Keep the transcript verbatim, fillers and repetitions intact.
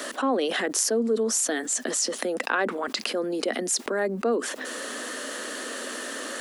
Polly had so little sense as to think I'd want to kill Nita and Sprague both.